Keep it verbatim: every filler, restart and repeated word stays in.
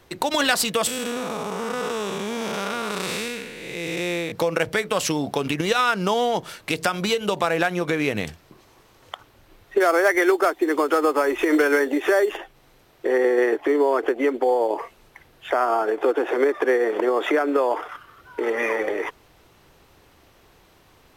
¿Cómo es la situación eh, con respecto a su continuidad, no que están viendo para el año que viene? Sí, la verdad que Lucas tiene contrato hasta diciembre del veintiséis. Eh, estuvimos este tiempo ya de todo este semestre negociando eh,